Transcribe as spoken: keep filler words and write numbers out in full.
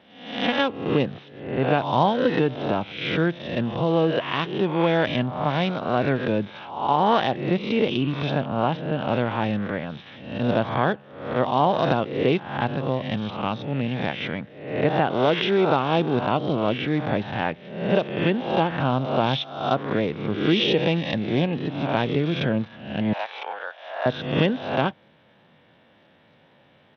Wince. They've got all the good stuff, shirts and polos, activewear, and fine leather goods, all at fifty to eighty percent less than other high-end brands. And the best part? They're all about safe, ethical, and responsible manufacturing. Get that luxury vibe without the luxury price tag. Hit up wince.com slash upgrade for free shipping and three hundred sixty-five day returns on your next order. That's wince dot com.